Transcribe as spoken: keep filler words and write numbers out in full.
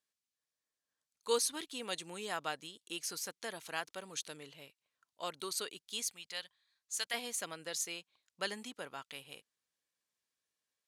کوسور کی مجموعی آبادی ایک سو ستر افراد پر مشتمل ہے اور دو سو اکیس میٹر سطح سمندر سے بلندی پر واقع ہے۔